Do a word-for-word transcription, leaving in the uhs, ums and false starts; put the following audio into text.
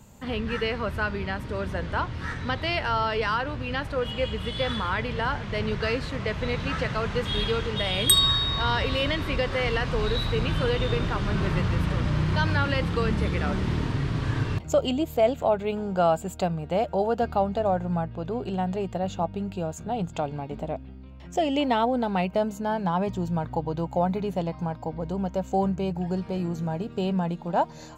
ಹೆಂಗಿದೆ ಹೊಸ ವೀಣಾ ಸ್ಟೋರ್ಸ್ ಅಂತ. ಮತ್ತು ಯಾರು ವೀಣಾ ಸ್ಟೋರ್ಸ್ಗೆ ವಿಸಿಟೇ ಮಾಡಿಲ್ಲ, then you guys should definitely check out this video till the end. ಇಲ್ಲಿ ಏನೇನು ಸಿಗುತ್ತೆ ಎಲ್ಲ ತೋರಿಸ್ತೀನಿ, so that you can come and visit this store. Come now let's go and check it out. So ಇಲ್ಲಿ ಸೆಲ್ಫ್ ಆರ್ಡರಿಂಗ್ ಸಿಸ್ಟಮ್ ಇದೆ. Over the counter order ಮಾಡ್ಬೋದು, ಇಲ್ಲಾಂದರೆ ಈ ಥರ ಶಾಪಿಂಗ್ ಕಿಯೋಸ್ಕ್ನ ಇನ್ಸ್ಟಾಲ್ ಮಾಡಿದ್ದಾರೆ. ಸೊ ಇಲ್ಲಿ ನಾವು ನಮ್ಮ ಐಟಮ್ಸ್ನ ನಾವೇ ಚೂಸ್ ಮಾಡ್ಕೋಬೋದು, ಕ್ವಾಂಟಿಟಿ ಸೆಲೆಕ್ಟ್ ಮಾಡ್ಕೋಬೋದು, ಮತ್ತು ಫೋನ್ಪೇ ಗೂಗಲ್ ಪೇ ಯೂಸ್ ಮಾಡಿ ಪೇ ಮಾಡಿ ಕೂಡ